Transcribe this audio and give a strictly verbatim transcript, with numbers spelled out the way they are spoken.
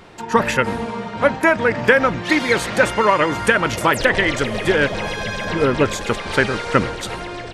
Destruction. A deadly den of devious desperados damaged by decades of, uh, uh, let's just say they're criminals.